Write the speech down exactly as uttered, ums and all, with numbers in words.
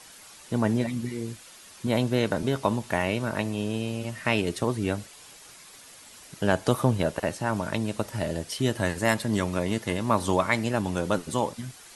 Nhưng mà như anh V, như anh V bạn biết có một cái mà anh ấy hay ở chỗ gì không? Là tôi không hiểu tại sao mà anh ấy có thể là chia thời gian cho nhiều người như thế, mặc dù anh ấy là một người bận rộn nhá.